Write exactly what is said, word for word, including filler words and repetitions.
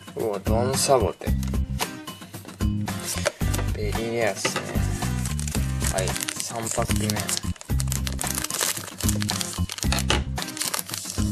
おドンサボテ。ベリーレアっすね。はい、さんパックめ。